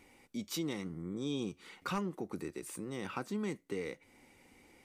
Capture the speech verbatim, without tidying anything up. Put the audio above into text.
いちねんに韓国でですね、初めて